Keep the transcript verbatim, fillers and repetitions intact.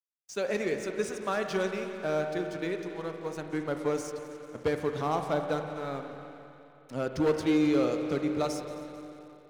So anyway, so this is my journey uh, till today. Tomorrow, of course, I'm doing my first uh, barefoot half. I've done uh, uh, two or three uh, thirty plus